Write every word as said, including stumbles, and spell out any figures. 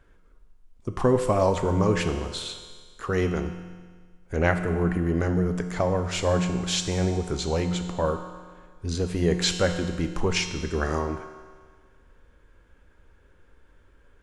The profiles were motionless, craven, and afterward he remembered that the color sergeant was standing with his legs apart, as if he expected to be pushed to the ground.